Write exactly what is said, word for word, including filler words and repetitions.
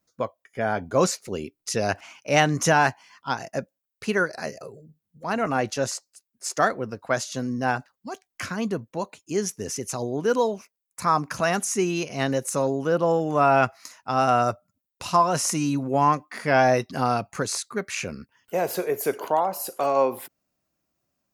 book, uh, Ghost Fleet. Uh, and uh, uh, Peter, uh, why don't I just start with the question, uh, what kind of book is this? It's a little Tom Clancy, and it's a little uh, uh, policy wonk uh, uh, prescription. Yeah, so it's a cross of